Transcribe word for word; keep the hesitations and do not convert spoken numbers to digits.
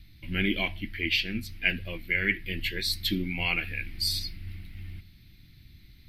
many occupations and of varied interest to Monahans.